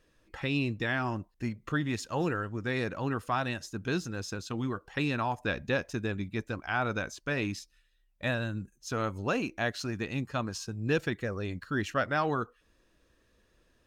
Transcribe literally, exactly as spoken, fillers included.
paying down the previous owner. They had owner financed the business. And so we were paying off that debt to them to get them out of that space. And so of late, actually, the income is significantly increased. Right now, we're